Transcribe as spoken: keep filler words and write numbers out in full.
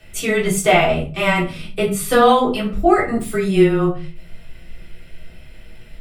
It's here to stay. And it's so important for you